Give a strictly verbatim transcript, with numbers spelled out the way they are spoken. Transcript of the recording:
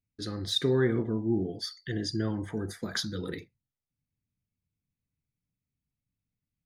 on story over rules and is known for its flexibility.